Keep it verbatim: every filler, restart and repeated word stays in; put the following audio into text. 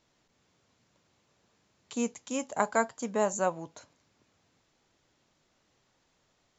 кит кит а как тебя зовут